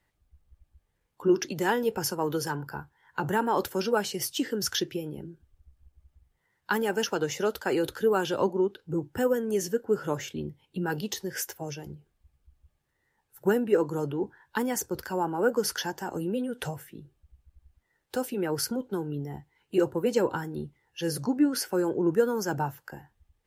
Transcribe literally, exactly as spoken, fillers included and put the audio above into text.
Klucz idealnie pasował do zamka, a brama otworzyła się z cichym skrzypieniem. Ania weszła do środka i odkryła, że ogród był pełen niezwykłych roślin i magicznych stworzeń. W głębi ogrodu Ania spotkała małego skrzata o imieniu Tofi. Tofi miał smutną minę i opowiedział Ani, że zgubił swoją ulubioną zabawkę.